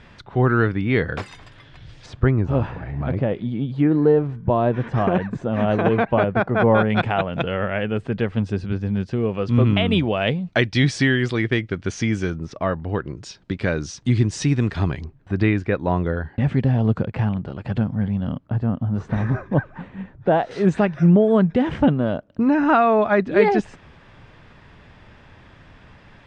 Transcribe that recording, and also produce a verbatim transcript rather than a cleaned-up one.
quarter of the year. Spring is on the way, Mike. Okay, you, you live by the tides and I live by the Gregorian calendar, right? That's the differences between the two of us. But mm. anyway... I do seriously think that the seasons are important because you can see them coming. The days get longer. Every day I look at a calendar, like I don't really know. I don't understand. That is like more definite. No, I, yes. I just...